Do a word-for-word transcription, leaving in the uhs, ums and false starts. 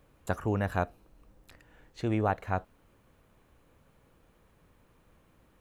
จากครูนะครับชื่อวิวัฒน์ครับ